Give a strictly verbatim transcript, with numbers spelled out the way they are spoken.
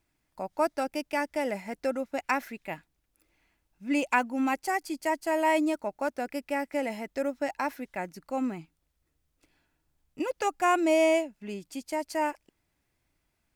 Kɔkɔtɔ kekeake le ʋetoɖoƒe Afrika. Ʋli agumatsatsi-tsatsalae nye kɔkɔtɔ kekeake le ʋetoɖoƒe Afrika dukɔ me. Nuto ka mee ʋlitsitsatsa